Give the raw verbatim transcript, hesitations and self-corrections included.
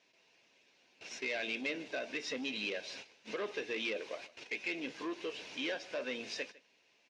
Se alimenta de semillas, brotes de hierba, pequeños frutos y hasta de insectos.